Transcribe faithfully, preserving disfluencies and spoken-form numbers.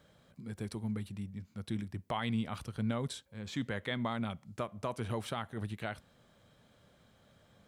Het heeft ook een beetje die, die natuurlijk die Piney-achtige notes. Uh, super herkenbaar. Nou, dat, dat is hoofdzakelijk wat je krijgt.